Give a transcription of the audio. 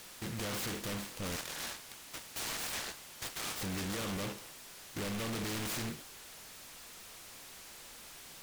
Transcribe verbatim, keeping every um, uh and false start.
gerçekten evet. Şimdi bir yandan bir yandan da benim için